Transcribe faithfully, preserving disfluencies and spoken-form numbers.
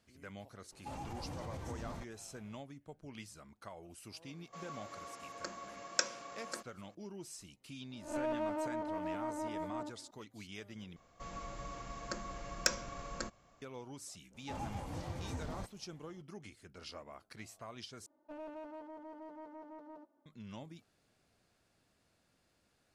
Iz demokratskih društava pojavljuje se novi populizam, kao u suštini demokratski fenomen. Eksterno u Rusiji, Kini, zemljama Centralne Azije, Mađarskoj, Ujedinjenim Bjelorusiji, Vijetnamu i rastućem broju drugih država kristališe se novi